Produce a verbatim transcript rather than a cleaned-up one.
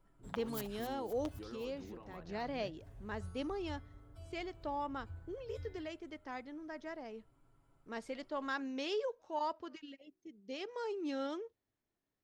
De manhã, ou queijo, dá diarreia. Mas de manhã, se ele toma um litro de leite de tarde, não dá diarreia. Mas se ele tomar meio copo de leite de manhã,